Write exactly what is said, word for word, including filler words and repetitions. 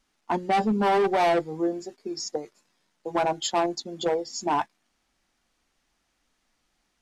I'm never more aware of a room's acoustics than when I'm trying to enjoy a snack.